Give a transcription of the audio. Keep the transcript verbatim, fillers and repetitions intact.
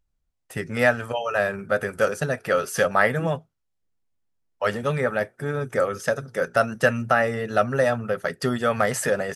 Thì nghe vô là bà tưởng tượng sẽ là kiểu sửa máy đúng không? Ở những công nghiệp là cứ kiểu sẽ kiểu tân chân tay lấm lem rồi phải chui cho máy sửa này